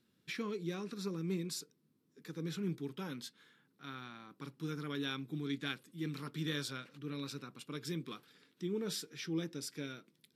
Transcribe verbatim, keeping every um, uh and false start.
Això hi ha altres elements que també són importants eh, per poder treballar amb comoditat i amb rapidesa durant les etapes. Per exemple, tinc unes xuletes que